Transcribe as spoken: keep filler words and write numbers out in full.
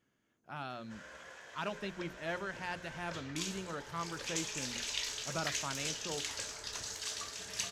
Um, I don't think we've ever had to have a meeting or a conversation about a financial